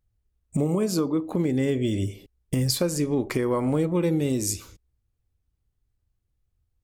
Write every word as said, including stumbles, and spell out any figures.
Mu mwezi ogw'ekkumi n'ebiri enswa zibuuka ewammwe e Bulemeezi.